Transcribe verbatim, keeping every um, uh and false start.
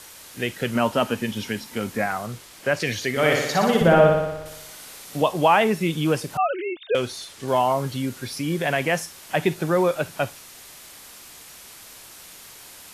they could melt up if interest rates go down. That's interesting. Okay, so tell me about what, why is the U S economy so strong, do you perceive? And I guess I could throw a, a